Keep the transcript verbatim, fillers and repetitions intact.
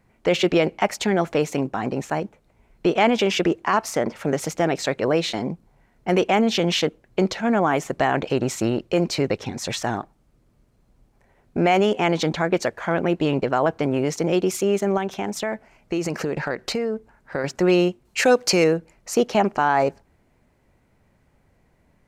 There should be an external-facing binding site. The antigen should be absent from the systemic circulation, and the antigen should internalize the bound A D C into the cancer cell. Many antigen targets are currently being developed and used in A D Cs in lung cancer. These include H E R two, H E R three, T R O P two, C E A M five,